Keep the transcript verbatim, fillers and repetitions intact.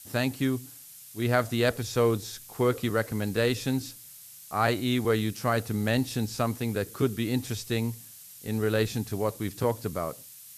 Thank you. We have the episode's quirky recommendations, that is where you try to mention something that could be interesting in relation to what we've talked about.